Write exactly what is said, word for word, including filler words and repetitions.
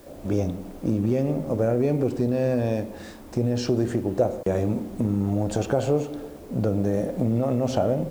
bien. Y bien, operar bien, pues tiene, tiene su dificultad. Y hay muchos casos donde no, no saben